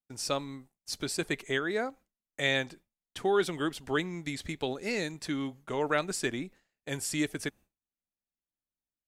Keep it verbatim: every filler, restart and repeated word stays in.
in some specific area, and tourism groups bring these people in to go around the city and see if it's a